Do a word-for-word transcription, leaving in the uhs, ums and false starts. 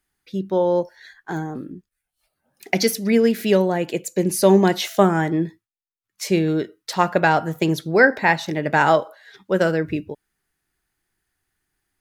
people. Um, I just really feel like it's been so much fun to talk about the things we're passionate about with other people.